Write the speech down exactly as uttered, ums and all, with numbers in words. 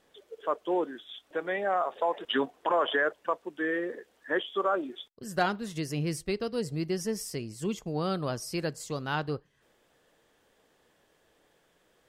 fatores, também a falta de um projeto para poder reestruturar isso. Os dados dizem respeito a dois mil e dezesseis, último ano a ser adicionado